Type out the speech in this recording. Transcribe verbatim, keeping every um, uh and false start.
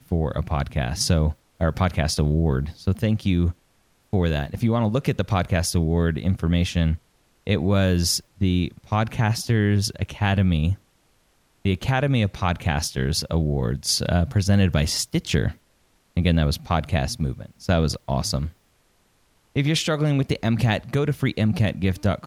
for a podcast, so or podcast award. So thank you for that. If you want to look at the podcast award information, it was the Podcasters Academy, the Academy of Podcasters Awards, uh, presented by Stitcher. Again, that was Podcast Movement. So that was awesome. If you're struggling with the MCAT, go to free M cat gift dot